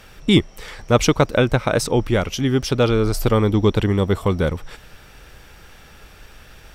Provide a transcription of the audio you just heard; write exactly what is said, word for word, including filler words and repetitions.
I na przykład L T H S O P R, czyli wyprzedaże ze strony długoterminowych holderów.